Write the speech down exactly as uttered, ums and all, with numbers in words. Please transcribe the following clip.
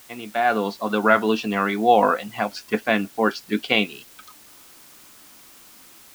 many battles of the Revolutionary War and helped defend Fort Duquesne.